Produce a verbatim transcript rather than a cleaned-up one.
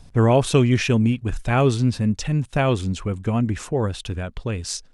There also you shall meet with thousands and ten thousands who have gone before us to that place.